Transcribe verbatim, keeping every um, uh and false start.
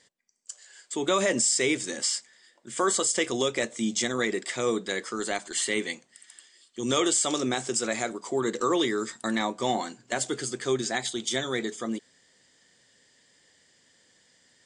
So we'll go ahead and save this. And first, let's take a look at the generated code that occurs after saving. You'll notice some of the methods that I had recorded earlier are now gone. That's because the code is actually generated from the